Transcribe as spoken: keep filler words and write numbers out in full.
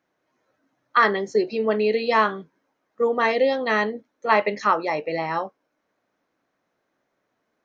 อ่านหนังสือพิมพ์วันนี้รึยังรู้มั้ยเรื่องนั้นกลายเป็นข่าวใหญ่ไปแล้ว